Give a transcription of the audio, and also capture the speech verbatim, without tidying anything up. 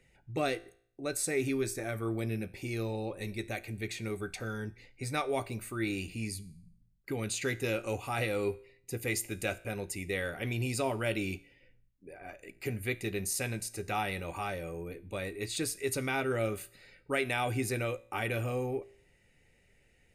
But let's say he was to ever win an appeal and get that conviction overturned. He's not walking free. He's going straight to Ohio to face the death penalty there. I mean, he's already uh, convicted and sentenced to die in Ohio, but it's just, it's a matter of right now he's in Idaho.